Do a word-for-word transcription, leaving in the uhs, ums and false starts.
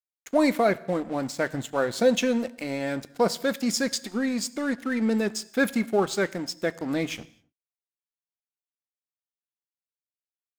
twenty-five point one seconds for ascension, and plus fifty-six degrees, thirty-three minutes, fifty-four seconds declination.